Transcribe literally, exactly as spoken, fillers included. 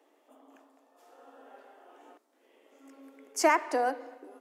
chapter